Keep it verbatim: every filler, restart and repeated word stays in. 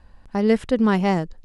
I lifted my head.